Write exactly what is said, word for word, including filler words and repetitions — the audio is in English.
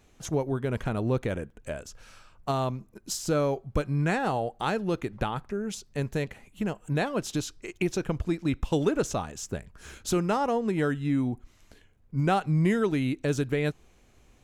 That's what we're going to kind of look at it as. Um, so, but now I look at doctors and think, you know, now it's just, it's a completely politicized thing. So not only are you not nearly as advanced